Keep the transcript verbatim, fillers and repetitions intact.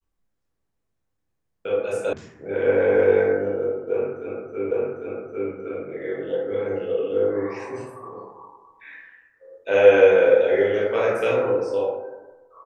أسأل. آه، تن- تن- تن- تن- تن- تن. أجيب لك واحد لولبي. آه، أجيب لك واحد سهل ولا صعب؟